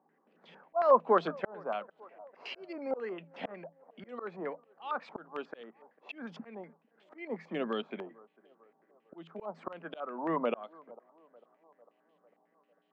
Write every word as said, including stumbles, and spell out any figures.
Well, of course, it turns out she didn't really attend University of Oxford per se. She was attending Phoenix University, which once rented out a room at Oxford.